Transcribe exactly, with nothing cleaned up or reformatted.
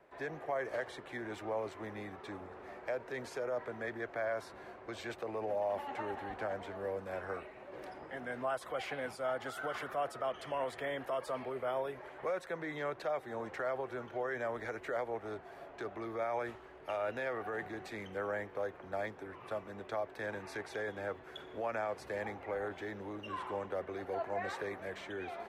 Didn't quite execute as well as we needed to. Had things set up and maybe a pass was just a little off two or three times in a row, and that hurt. And then last question is uh, just what's your thoughts about tomorrow's game, thoughts on Blue Valley? Well, it's going to be, you know, tough. You know, we traveled to Emporia, now we got to travel to, to Blue Valley. Uh, and they have a very good team. They're ranked like ninth or something in the top ten in six A, and they have one outstanding player, Jaden Wooten, who's going to, I believe, Oklahoma State next year.